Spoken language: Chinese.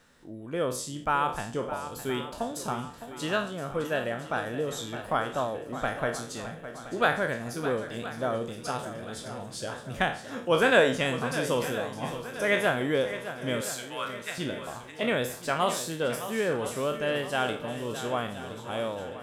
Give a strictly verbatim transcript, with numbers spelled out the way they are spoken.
五六七八盘就饱了，所以通常结账金额会在两百六十块到五百块之间。五百块可能是我有点饮料有点炸薯条的情况下。你看，我真的以前很常吃寿司郎哦，大概这两个月没有吃，记了吧 ？Anyways， 讲到吃的，四月我除了待在家里工作之外呢，还有